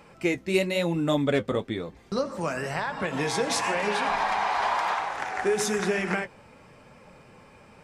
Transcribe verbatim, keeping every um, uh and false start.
que tiene un nombre propio. Look what happened. Is this crazy? This is a